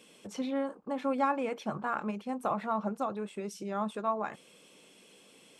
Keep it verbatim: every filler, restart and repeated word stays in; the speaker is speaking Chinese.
其实那时候压力也挺大，每天早上很早就学习，然后学到晚。